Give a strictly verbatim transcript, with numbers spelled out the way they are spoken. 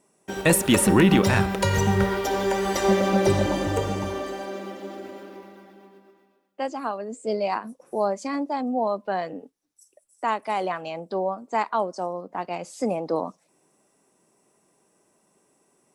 エスビーエス Radio App。大家好，我是 Celia， 我现在在墨尔本大概两年多，在澳洲大概四年多。